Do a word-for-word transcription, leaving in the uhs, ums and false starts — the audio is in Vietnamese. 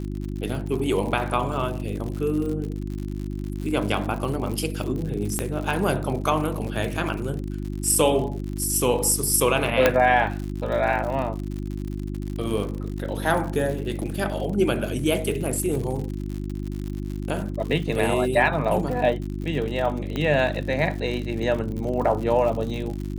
Vậy đó, tôi ví dụ ông ba con thôi thì ông cứ cứ vòng vòng ba con nó mà ông xét thử thì sẽ có à đúng rồi, còn một con nữa còn hệ khá mạnh nữa. Sol Sol Solana. Solana, Solana đúng không? Ừ, khá ok thì cũng khá ổn nhưng mà đợi giá chỉnh lại xíu thôi. Đó. Còn biết chừng nào mà giá nó là ok. Mà... ví dụ như ông nghĩ uh, e tê hát đi thì bây giờ mình mua đầu vô là bao nhiêu?